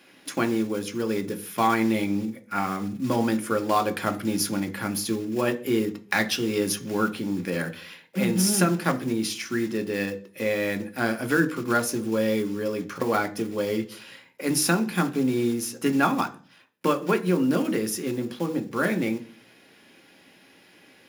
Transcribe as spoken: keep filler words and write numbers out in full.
twenty was really a defining um, moment for a lot of companies when it comes to what it actually is working there. And mm-hmm. some companies treated it in a, a very progressive way, really proactive way, and some companies did not. But what you'll notice in employment branding